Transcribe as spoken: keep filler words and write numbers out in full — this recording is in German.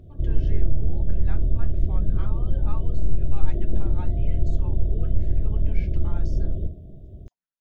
Unter Géraud gelangt man von Arles aus über eine parallel zur Rhône führende Straße.